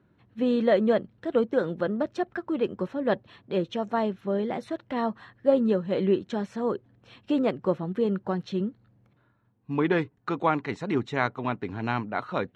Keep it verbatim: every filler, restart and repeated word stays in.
Vì lợi nhuận, các đối tượng vẫn bất chấp các quy định của pháp luật để cho vay với lãi suất cao, gây nhiều hệ lụy cho xã hội. Ghi nhận của phóng viên Quang Chính. Mới đây, Cơ quan Cảnh sát điều tra Công an tỉnh Hà Nam đã khởi